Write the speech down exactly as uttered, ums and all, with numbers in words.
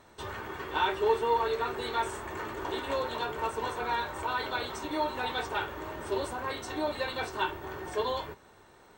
あ表情が歪んでいます。にびょうになったその差が、さあ今いちびょうになりました。その差がいちびょうになりました。その